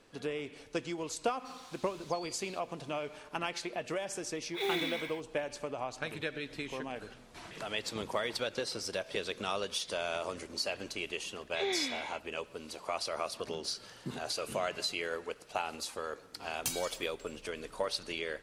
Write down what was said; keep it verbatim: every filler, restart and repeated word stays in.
today that you will stop the pro what we've seen up until now and actually address this issue and deliver those beds for the hospital. Thank you, Deputy Taoiseach. I made some inquiries about this. As the Deputy has acknowledged, uh, one hundred seventy additional beds uh, have been opened across our hospitals uh, so far this year, with plans for uh, more to be opened during the course of the year.